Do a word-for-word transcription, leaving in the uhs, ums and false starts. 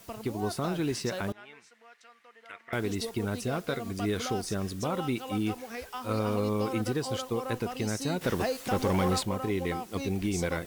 В Лос-Анджелесе они отправились в кинотеатр, где шел сеанс Барби, и э, интересно, что этот кинотеатр, вот, в котором они смотрели Оппенгеймера,